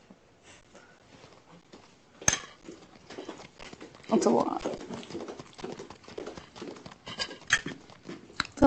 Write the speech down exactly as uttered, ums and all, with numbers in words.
That's a lot.